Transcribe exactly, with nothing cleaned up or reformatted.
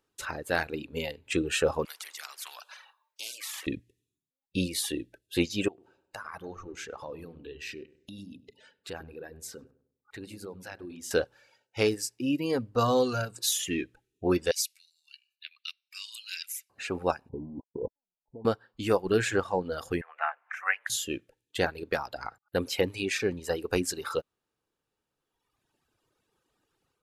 踩在里面，这个时候呢就叫做 eat soup，eat soup。所以记住，大多数时候用的是 eat 这样的一个单词。这个句子我们再读一次 ，He's eating a bowl of soup with a spoon。A bowl of 是碗的意思。那么有的时候呢会用到 drink soup 这样的一个表达，那么前提是你在一个杯子里喝。